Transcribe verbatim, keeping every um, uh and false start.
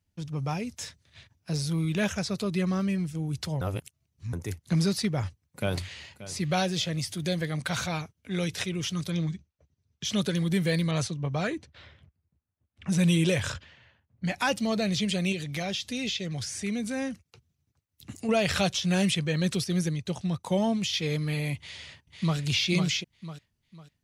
בבית, אז הוא ילך לעשות עוד יממים והוא יתרום. הבנתי. גם זאת סיבה. כן, כן. סיבה זה שאני סטודנט וגם ככה לא התחילו שנות הלימודים, שנות הלימודים ואין לי מה לעשות בבית, אז אני אלך. מעט מאוד האנשים שאני הרגשתי שהם עושים את זה, אולי אחד, שניים שבאמת עושים את זה מתוך מקום שהם uh, מרגישים... מר... ש... מר...